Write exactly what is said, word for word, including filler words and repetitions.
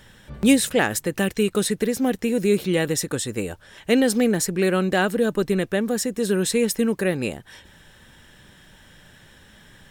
Newsflash, Τετάρτη εικοστή τρίτη Μαρτίου δύο χιλιάδες είκοσι δύο. Ένας μήνας συμπληρώνεται αύριο από την επέμβαση της Ρωσίας στην Ουκρανία.